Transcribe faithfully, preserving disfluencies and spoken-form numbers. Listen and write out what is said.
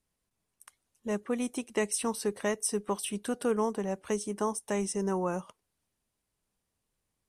La politique d'action secrète se poursuit tout au long de la présidence d'Eisenhower.